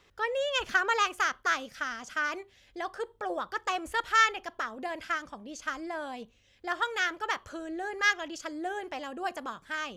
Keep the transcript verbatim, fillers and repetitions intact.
ก็นี่ไงคะแมลงสาบไต่ขาฉันแล้วคือปลวกก็เต็มเสื้อผ้าในกระเป๋าเดินทางของดิฉันเลยแล้วห้องน้ำก็แบบพื้นลื่นมากแล้วดิฉันลื่นไปแล้วด้วยจะบอกให้